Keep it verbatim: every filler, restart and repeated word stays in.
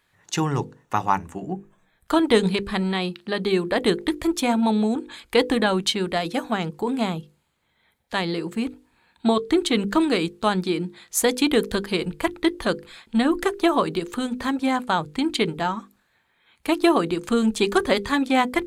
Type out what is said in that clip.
Châu Lục và Hoàn Vũ. Con đường hiệp hành này là điều đã được Đức Thánh Cha mong muốn kể từ đầu triều đại Giáo hoàng của Ngài. Tài liệu viết, một tiến trình công nghị toàn diện sẽ chỉ được thực hiện cách đích thực nếu các giáo hội địa phương tham gia vào tiến trình đó. Các giáo hội địa phương chỉ có thể tham gia cách